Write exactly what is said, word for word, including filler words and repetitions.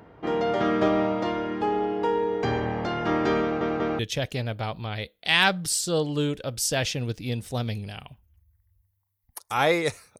To check in about my absolute obsession with Ian Fleming now. I